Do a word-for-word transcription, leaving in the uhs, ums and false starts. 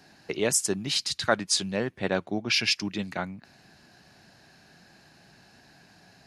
der erste nicht traditionell pädagogische Studiengang.